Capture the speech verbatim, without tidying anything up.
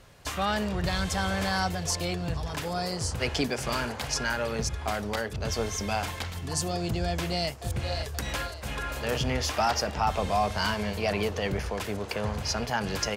It's fun. We're downtown right now. I've been skating with all my boys. They keep it fun. It's not always hard work. That's what it's about. This is what we do every day. Every day. There's new spots that pop up all the time, and you got to get there before people kill them. Sometimes it takes